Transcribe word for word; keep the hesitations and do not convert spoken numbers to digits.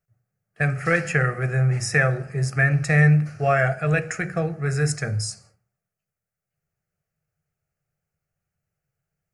Temperature within the cell is maintained via electrical resistance.